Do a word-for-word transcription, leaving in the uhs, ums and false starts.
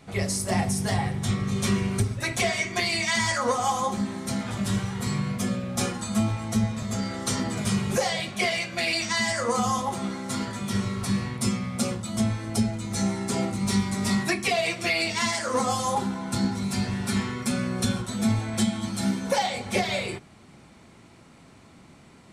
Guess that's that. They gave me Adderall. They gave me Adderall. They gave me Adderall. They gave